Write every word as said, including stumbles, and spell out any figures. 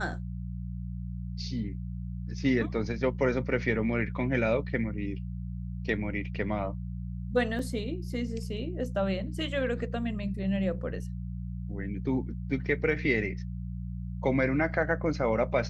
nada. Sí, sí, ¿No? entonces yo por eso prefiero morir congelado que morir, que morir quemado. Bueno, sí, sí, sí, sí, está bien. Sí, yo creo que también me inclinaría por eso. Bueno, ¿tú, tú qué prefieres? ¿Comer una caca con sabor a pastel?